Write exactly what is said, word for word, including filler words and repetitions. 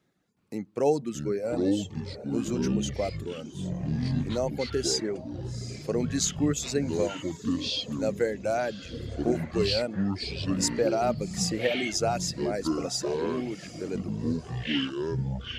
em prol dos goianos nos últimos quatro anos. E não aconteceu. Foram discursos em vão. Na verdade, o povo goiano esperava que se realizasse mais pela saúde, pela educação.